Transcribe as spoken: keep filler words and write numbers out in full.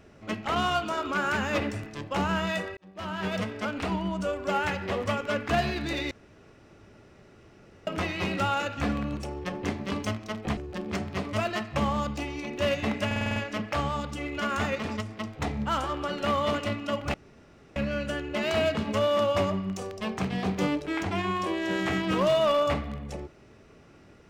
With all my might, fight, fight, and do the right, oh, brother Davy, be like you. Well, it's forty days and forty nights, I'm alone in the wilderness, oh, oh.